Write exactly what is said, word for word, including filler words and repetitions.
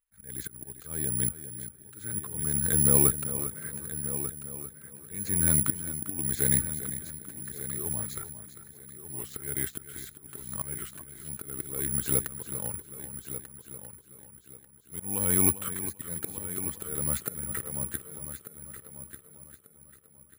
Nelisen vuotta aiemmin, sen komin emme ole, emme ole, ensin hän kysyi kuulumiseni, kuulumiseni omansa. Tuossa järjestyksessä, kuten aidosti kuuntelevilla ihmisillä tavalla on, ihmisillä tavalla on. Minulla ei ollut, ei ollut pientä elämästä, elämästä, elämästä, elämästä, elämästä.